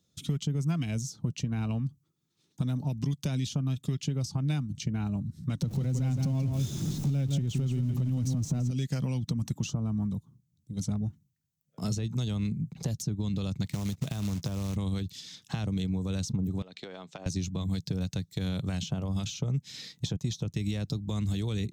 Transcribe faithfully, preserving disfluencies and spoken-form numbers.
költség az nem ez, hogy csinálom, hanem a brutálisan nagy költség az, ha nem csinálom. Mert akkor ezáltal a lehetséges vevőimnek a nyolcvan százalékáról automatikusan lemondok. Igazából. Az egy nagyon tetsző gondolat nekem, amit elmondtál arról, hogy három év múlva lesz mondjuk valaki olyan fázisban, hogy tőletek vásárolhasson, és a ti stratégiátokban, ha jól